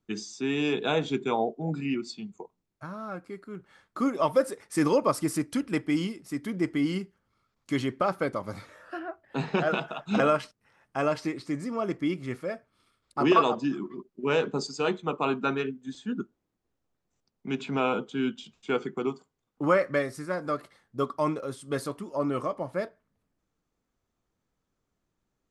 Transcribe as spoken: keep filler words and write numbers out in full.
Et c'est... Ah, j'étais en Hongrie aussi une fois. Ah, ok, cool. Cool. En fait, c'est c'est drôle parce que c'est tous les pays, c'est tous des pays que j'ai pas fait, en fait. Alors, alors, je, alors, je t'ai je t'ai dit, moi, les pays que j'ai fait. À Oui, alors part, dis... Ouais, parce que c'est vrai que tu m'as parlé d'Amérique du Sud, mais tu m'as tu, tu, tu as fait quoi d'autre? ouais, ben, c'est ça. Donc, donc en- euh, ben, surtout en Europe, en fait.